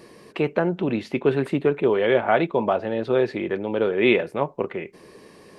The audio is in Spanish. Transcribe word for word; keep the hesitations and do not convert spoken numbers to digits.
qué tan turístico es el sitio al que voy a viajar y con base en eso decidir el número de días, ¿no? Porque